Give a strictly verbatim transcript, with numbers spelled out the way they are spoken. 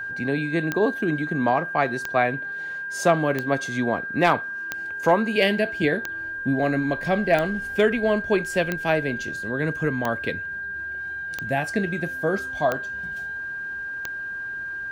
You know, you can go through and you can modify this plan somewhat as much as you want. Now, from the end up here, we want to come down thirty-one point seven five inches, and we're going to put a mark in. That's going to be the first part